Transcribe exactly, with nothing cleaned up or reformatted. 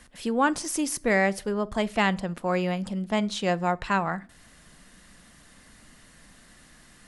If you want to see spirits, we will play phantom for you and convince you of our power.